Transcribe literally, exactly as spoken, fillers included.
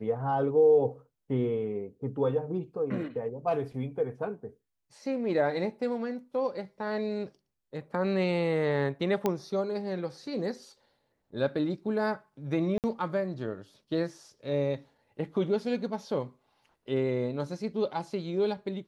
¿Hacías algo que, que tú hayas visto y te haya parecido interesante? Sí, mira, en este momento están, están, eh, tiene funciones en los cines la película The New Avengers, que es, eh, es curioso lo que pasó. Eh, no sé si tú has seguido las películas